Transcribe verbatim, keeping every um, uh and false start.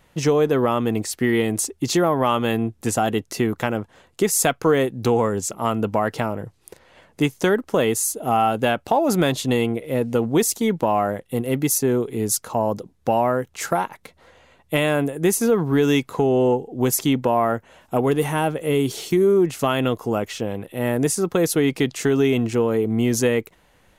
enjoy the ramen experience, Ichiran Ramen decided to kind of give separate doors on the bar counter. The third place uh, that Paul was mentioning at the whiskey bar in Ebisu is called Bar Track. And this is a really cool whiskey bar uh, where they have a huge vinyl collection. And this is a place where you could truly enjoy music.